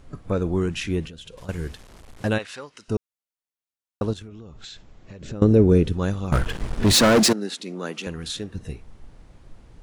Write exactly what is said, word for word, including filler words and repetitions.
by the words she had just uttered, and I felt that those as well as her looks had found their way to my heart, besides enlisting my generous sympathy.